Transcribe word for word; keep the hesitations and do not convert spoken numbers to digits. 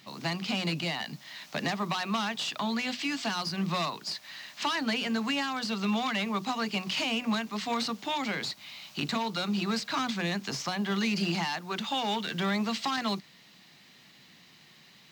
then Kane again, but never by much, only a few thousand votes. Finally, in the wee hours of the morning, Republican Kane went before supporters. He told them he was confident the slender lead he had would hold during the final